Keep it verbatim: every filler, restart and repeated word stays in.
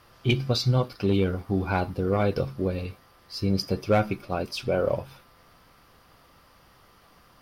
It was not clear who had the right-of-way, since the traffic lights were off.